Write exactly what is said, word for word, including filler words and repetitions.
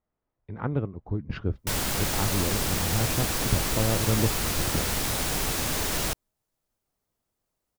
In anderen okkulten Schriften wird Ariel eine Herrschaft über Feuer oder Luft bezeichnet.